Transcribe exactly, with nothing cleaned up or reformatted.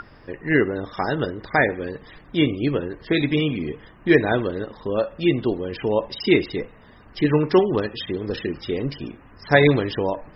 日文、韩文、泰文、印尼文、菲律宾语、越南文和印度文说谢谢，其中中文使用的是简体。蔡英文说，